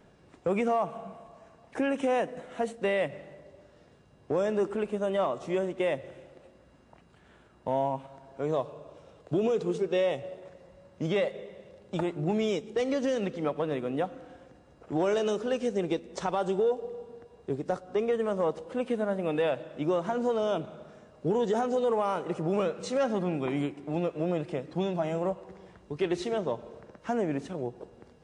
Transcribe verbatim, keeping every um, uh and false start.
여기서 클릭햇 하실 때 원핸드 클릭해서는요, 주의하실 게 어, 여기서 몸을 도실 때 이게 이게 몸이 당겨주는 느낌이 없거든요. 이거는요. 원래는 클릭해서 이렇게 잡아주고 이렇게 딱 당겨주면서 클릭해서 하신 건데, 이거 한 손은 오로지 한 손으로만 이렇게 몸을 치면서 도는 거예요. 이게 몸을, 몸을 이렇게 도는 방향으로 어깨를 치면서 하늘 위로 차고